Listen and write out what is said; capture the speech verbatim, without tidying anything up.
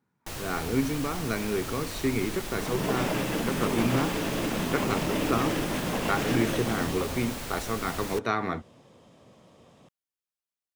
Là Ngư Dương Bá là người có suy nghĩ rất là sâu xa, rất là uyên bác, rất là tỉnh táo. Ta hãy đưa cho nàng một lời khuyên, tại sao nàng không hỏi ta mà